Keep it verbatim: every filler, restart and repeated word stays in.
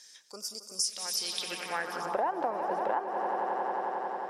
конфліктні ситуації, які відбуваються з брендом, з брендом.